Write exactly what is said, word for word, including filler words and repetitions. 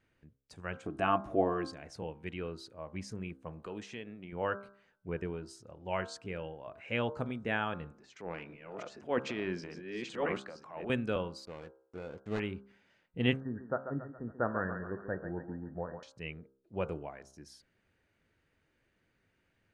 torrential downpours. I saw videos uh, recently from Goshen, New York, where there was a large-scale uh, hail coming down and destroying, you know, uh, porches and destroying car windows. So it's, uh, it's really an interesting, interesting summer, and it looks like it will be more interesting weather-wise this